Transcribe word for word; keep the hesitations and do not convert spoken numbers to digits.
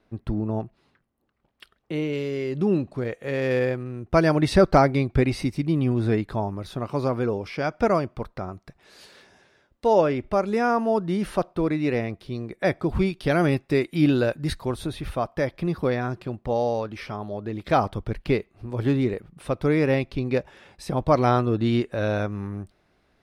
ventuno. E dunque ehm, parliamo di S E O tagging per i siti di news e e-commerce, una cosa veloce eh, però importante. Poi parliamo di fattori di ranking. Ecco, qui chiaramente il discorso si fa tecnico e anche un po', diciamo, delicato, perché, voglio dire, fattori di ranking, stiamo parlando di, ehm,